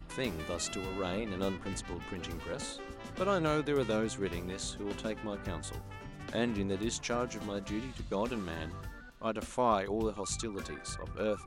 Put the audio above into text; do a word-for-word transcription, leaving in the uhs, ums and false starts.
thing thus to arraign an unprincipled printing press, but I know there are those reading this who will take my counsel, and in the discharge of my duty to God and man, I defy all the hostilities of earth